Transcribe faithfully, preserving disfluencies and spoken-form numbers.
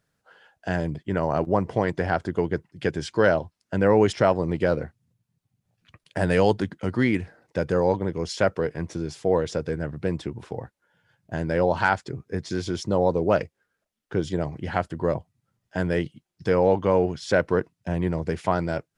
And, you know, at one point they have to go get, get this grail, and they're always traveling together. And they all agreed that they're all going to go separate into this forest that they've never been to before. And they all have to. It's just, just no other way, because, you know, you have to grow. And they, they all go separate, and, you know, they find that